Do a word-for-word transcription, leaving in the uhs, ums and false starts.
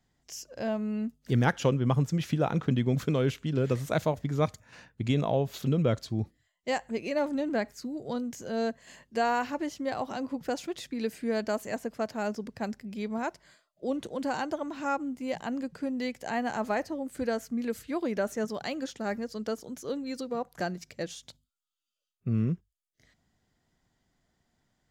ähm, Ihr merkt schon, wir machen ziemlich viele Ankündigungen für neue Spiele. Das ist einfach, wie gesagt, wir gehen auf Nürnberg zu. Ja, wir gehen auf Nürnberg zu und äh, da habe ich mir auch angeguckt, was Switch-Spiele für das erste Quartal so bekannt gegeben hat. Und unter anderem haben die angekündigt eine Erweiterung für das Mille Fiori, das ja so eingeschlagen ist und das uns irgendwie so überhaupt gar nicht casht. Mhm.